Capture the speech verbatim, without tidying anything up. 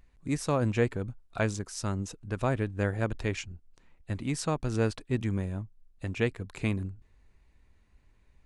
Esau and Jacob, Isaac's sons, divided their habitation, and Esau possessed Idumea, and Jacob Canaan.